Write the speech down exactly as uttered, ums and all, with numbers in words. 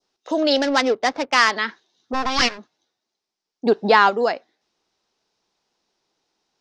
พรุ่งนี้มันวันหยุดราชการนะหยุดยาวด้วย